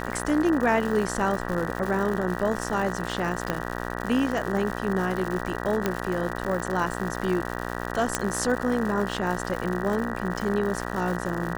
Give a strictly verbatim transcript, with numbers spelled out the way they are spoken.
Extending gradually southward around on both sides of Shasta, these at length united with the older field towards Lassen's Butte, thus encircling Mount Shasta in one continuous cloud zone.